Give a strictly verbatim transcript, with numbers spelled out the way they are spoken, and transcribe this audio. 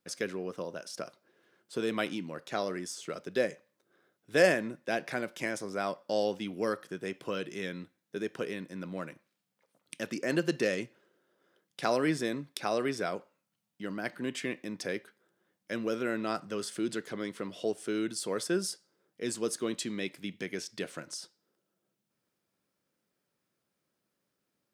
schedule with all that stuff. So they might eat more calories throughout the day. Then that kind of cancels out all the work that they put in that they put in in the morning. At the end of the day, calories in, calories out, your macronutrient intake, and whether or not those foods are coming from whole food sources is what's going to make the biggest difference.